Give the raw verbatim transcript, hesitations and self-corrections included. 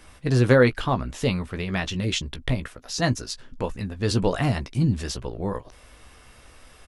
It is a very common thing for the imagination to paint for the senses, both in the visible and invisible world.